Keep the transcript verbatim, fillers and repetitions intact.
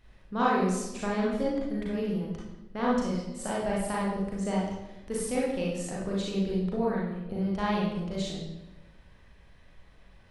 Marius, triumphant and radiant, mounted side by side with Cosette the staircase up which he had been borne in a dying condition.